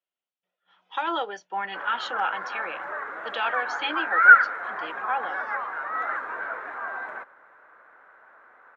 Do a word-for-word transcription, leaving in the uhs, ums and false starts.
Harlow was born in Oshawa, Ontario, the daughter of Sandy Herbert and David Harlow.